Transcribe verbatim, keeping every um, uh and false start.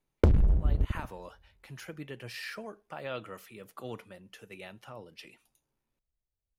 Hippolyte Havel contributed a short biography of Goldman to the anthology.